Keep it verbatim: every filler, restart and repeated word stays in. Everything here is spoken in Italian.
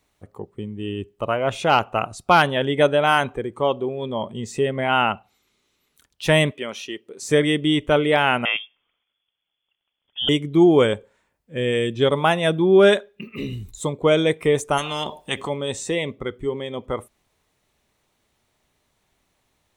Ecco, quindi tralasciata Spagna, Liga Adelante, ricordo uno insieme a Championship, Serie B italiana, League due, eh, Germania due, sono quelle che stanno, e come sempre, più o meno per